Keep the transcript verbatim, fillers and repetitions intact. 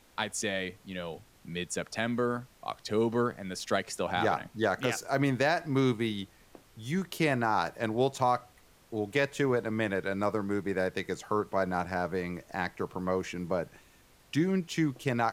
I'd say, you know, mid-September, October, and the strike's still happening. Yeah, yeah, because, yeah. I mean, that movie, you cannot, and we'll talk, we'll get to it in a minute, another movie that I think is hurt by not having actor promotion, but Dune two cannot